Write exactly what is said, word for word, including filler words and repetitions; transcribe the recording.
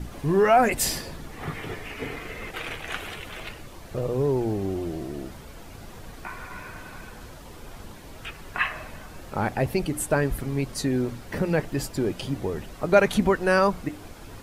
Right. Oh. I, I think it's time for me to connect this to a keyboard. I've got a keyboard now. The